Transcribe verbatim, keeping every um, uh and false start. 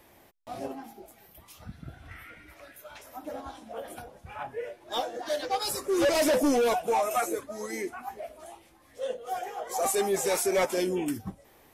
Pas courir, pas courir. Ça c'est misère sénateur Yuri.